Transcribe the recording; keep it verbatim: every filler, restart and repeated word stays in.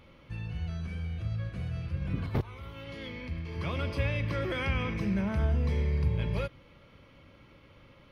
Gonna take her out tonight.